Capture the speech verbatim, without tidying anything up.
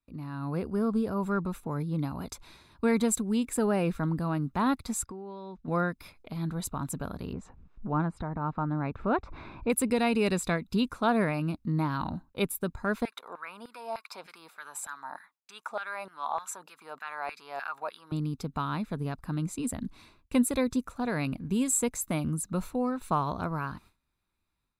Now, it will be over before you know it. We're just weeks away from going back to school, work, and responsibilities. Want to start off on the right foot? It's a good idea to start decluttering now. It's the perfect rainy day activity for the summer. Decluttering will also give you a better idea of what you may need to buy for the upcoming season. Consider decluttering these six things before fall arrives.